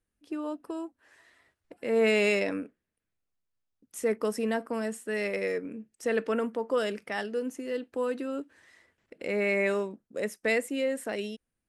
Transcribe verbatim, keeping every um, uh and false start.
me equivoco. Em, se cocina con este, se le pone un poco del caldo en sí del pollo, eh, o especies ahí.